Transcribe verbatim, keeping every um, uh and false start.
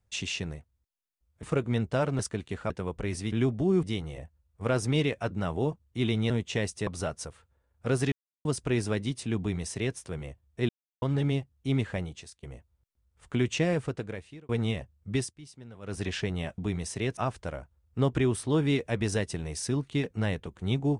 защищены. Фрагментар нескольких этого произведения любую введение в размере одного или нескольких части абзацев разрешено воспроизводить любыми средствами, электронными и механическими, включая фотографирование без письменного разрешения любыми средствами автора, но при условии обязательной ссылки на эту книгу